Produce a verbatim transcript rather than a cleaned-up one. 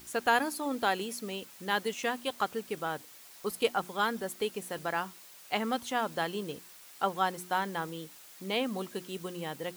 सतारह सौ उनतालीस में नादिर शाह के कत्ल के बाद उसके अफ़गान दस्ते के सरबराह अहमद शाह अब्दाली ने अफ़गानिस्तान नामी नए मुल्क की बुनियाद रखी।